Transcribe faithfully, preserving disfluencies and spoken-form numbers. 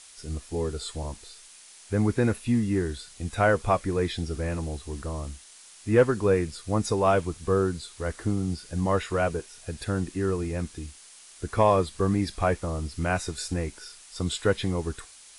in the Florida swamps. Then within a few years, entire populations of animals were gone. The Everglades, once alive with birds, raccoons, and marsh rabbits, had turned eerily empty. The cause, Burmese pythons, massive snakes, some stretching over